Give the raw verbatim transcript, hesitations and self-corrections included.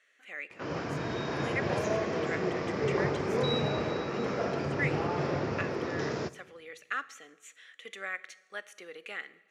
Fairy couples, and later persuaded the director to return to the studio in nineteen fifty-three, after several years' absence, to direct Let's Do It Again,